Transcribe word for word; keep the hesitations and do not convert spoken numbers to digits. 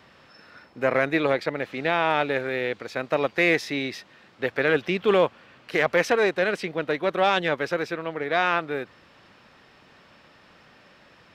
de rendir los exámenes finales, de presentar la tesis, de esperar el título, que a pesar de tener cincuenta y cuatro años, a pesar de ser un hombre grande,